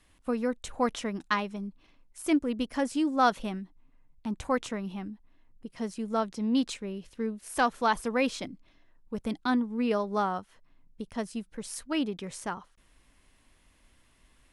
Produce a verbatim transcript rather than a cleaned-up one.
for you're torturing Ivan simply because you love him, and torturing him because you love Dmitri through self-laceration with an unreal love because you've persuaded yourself